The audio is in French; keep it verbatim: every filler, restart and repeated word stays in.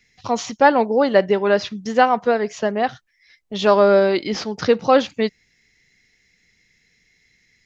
principal, en gros, il a des relations bizarres un peu avec sa mère. Genre, euh, ils sont très proches, mais